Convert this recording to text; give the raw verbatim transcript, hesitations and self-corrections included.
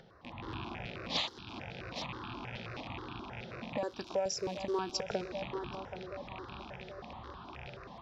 Пятый класс математика.